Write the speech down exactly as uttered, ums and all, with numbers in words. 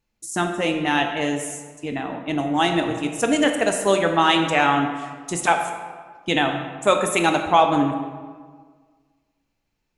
something that is, you know, in alignment with you, something that's going to slow your mind down to stop, you know, focusing on the problem